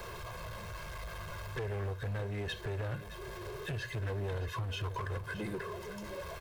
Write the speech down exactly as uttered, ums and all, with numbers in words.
Pero lo que nadie espera es que la vida de Alfonso corra peligro.